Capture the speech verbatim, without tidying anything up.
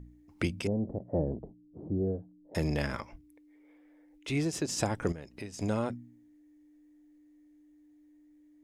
begin to end, here and now. Jesus' sacrament is not